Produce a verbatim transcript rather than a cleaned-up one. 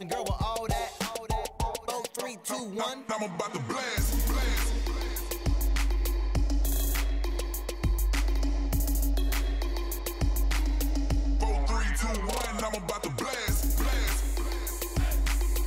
Girl with all that, all that, oh, three, two, one. I'm about to blast, blast. Four, three, two, one. I'm about to blast, blast.